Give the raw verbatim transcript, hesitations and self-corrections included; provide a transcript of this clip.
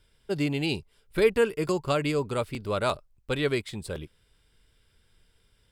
దీనిని fatal echocardiography ద్వారా పర్యవేక్షించాలి.